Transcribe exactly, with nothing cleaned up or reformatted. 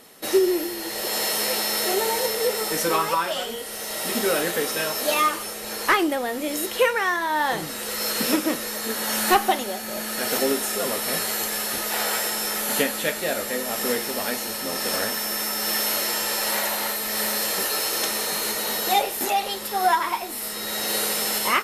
Is it on high? You can do it on your face now. Yeah. I'm the one who's the camera. Have funny with it. I have to hold it still, okay? You can't check yet, okay? We'll have to wait till the ice is melted, alright? They're sitting to us.